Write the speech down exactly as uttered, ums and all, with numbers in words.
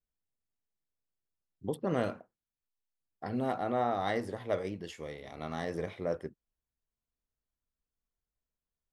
بص انا انا انا عايز رحله بعيده شويه، يعني انا عايز رحله تبقى.